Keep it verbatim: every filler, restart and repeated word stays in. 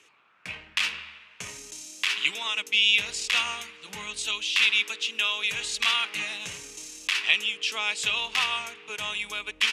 You wanna be a star, the world's so shitty, but you know you're smart, yeah. And you try so hard, but all you ever do